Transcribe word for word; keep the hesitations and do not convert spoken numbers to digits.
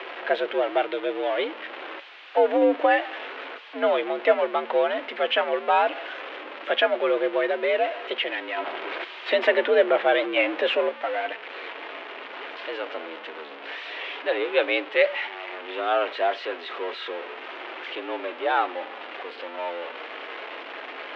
a casa tua, al bar dove vuoi, ovunque noi montiamo il bancone, ti facciamo il bar, facciamo quello che vuoi da bere e ce ne andiamo, senza che tu debba fare niente, solo pagare. Esattamente così. Da lì ovviamente bisogna allacciarsi al discorso che nome diamo a questo nuovo